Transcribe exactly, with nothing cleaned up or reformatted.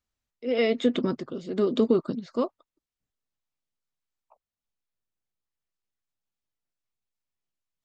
えー、ちょっと待ってください。ど、どこ行くんですか？